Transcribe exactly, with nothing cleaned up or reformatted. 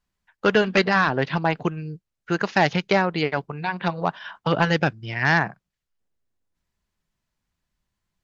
ก็เดินไปด่าเลยทำไมคุณซื้อกาแฟแค่แก้วเดียวคุณนั่งทั้งว่าเอออะไรแบบเนี้ย